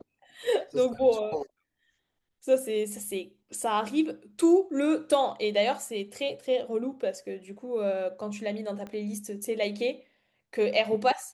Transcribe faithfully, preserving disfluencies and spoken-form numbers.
Ça Donc serait bon, euh, trop. ça c'est, ça c'est, ça arrive tout le temps. Et d'ailleurs, c'est très très relou parce que du coup, euh, quand tu l'as mis dans ta playlist, tu sais, liké, que elle repasse.